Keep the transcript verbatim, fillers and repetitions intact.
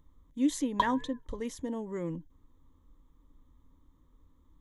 You see Mounted Policeman O'Roon.